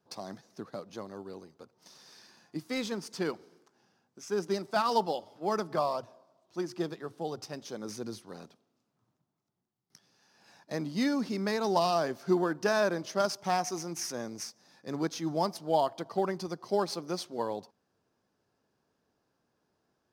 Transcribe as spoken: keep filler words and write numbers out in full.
time throughout Jonah, really. But Ephesians two. This is the infallible Word of God. Please give it your full attention as it is read. And you he made alive, who were dead in trespasses and sins, in which you once walked according to the course of this world,